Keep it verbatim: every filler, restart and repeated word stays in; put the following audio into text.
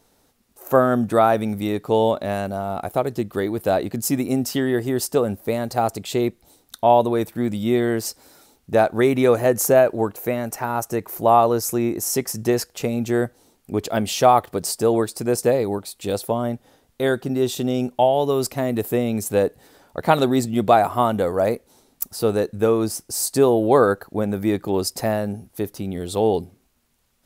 firm driving vehicle, and uh, I thought it did great with that. You can see the interior here still in fantastic shape all the way through the years. That radio headset worked fantastic, flawlessly. Six disc changer, which I'm shocked, but still works to this day. It works just fine. Air conditioning, all those kind of things that are kind of the reason you buy a Honda, right? So that those still work when the vehicle is ten, fifteen years old.